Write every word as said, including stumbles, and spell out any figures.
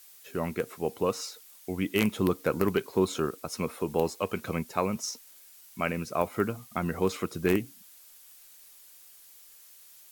here on Get Football Plus, where we aim to look that little bit closer at some of football's up-and-coming talents. My name is Alfred. I'm your host for today.